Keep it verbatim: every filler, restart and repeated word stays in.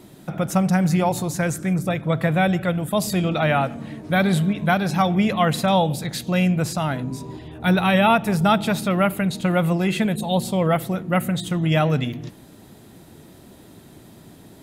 But sometimes he also says things like وَكَذَلِكَ نُفَصِّلُ الْآيَاتِ. That is, we, that is how we ourselves explain the signs. Al-ayat is not just a reference to revelation, it's also a refer reference to reality.